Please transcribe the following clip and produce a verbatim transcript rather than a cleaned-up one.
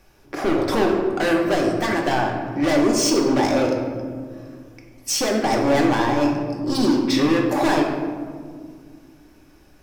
普通而伟大的人性美，千百年来一直快